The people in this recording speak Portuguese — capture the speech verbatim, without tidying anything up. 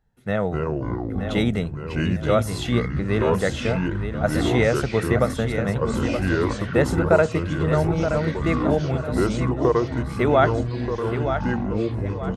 né, o, o Jaden, eu assisti dele, o Jack Chan, assisti essa, gostei bastante também. Desse do Karate Kid não me, não me pegou muito assim. Eu acho, eu acho, eu acho.